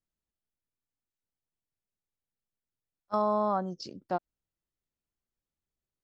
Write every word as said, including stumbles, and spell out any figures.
어, 아니지. 그러니까